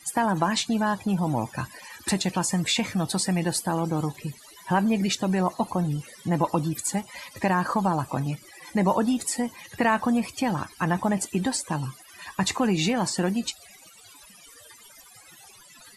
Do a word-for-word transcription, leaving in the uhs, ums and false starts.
Stala vášnivá knihomolka. Přečetla jsem všechno, co se mi dostalo do ruky. Hlavně, když to bylo o koních, nebo o dívce, která chovala koně, nebo o dívce, která koně chtěla a nakonec i dostala, ačkoliv žila s rodiči.